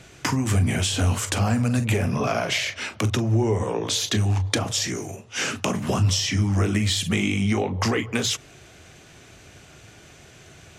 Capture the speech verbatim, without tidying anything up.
Proven yourself time and again, Lash, but the world still doubts you. But once you release me, your greatness